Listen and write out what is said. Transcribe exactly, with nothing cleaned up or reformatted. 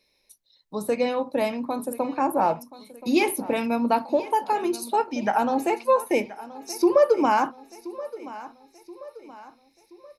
Você ganhou o prêmio enquanto vocês estão casados. E esse prêmio vai mudar completamente a sua vida, a não ser que você suma do mar,